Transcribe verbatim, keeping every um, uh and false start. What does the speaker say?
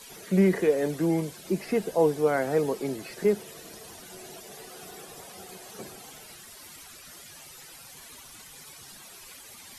vliegen en doen. Ik zit als het ware helemaal in die strip.